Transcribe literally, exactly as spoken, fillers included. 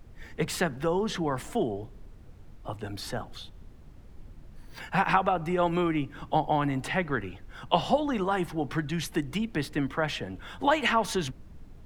except those who are full of themselves. How about D L Moody on integrity? A holy life will produce the deepest impression. Lighthouses